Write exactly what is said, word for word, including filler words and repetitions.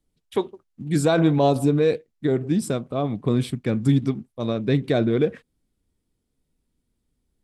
Çok güzel bir malzeme gördüysem, tamam mı, konuşurken duydum falan, denk geldi öyle.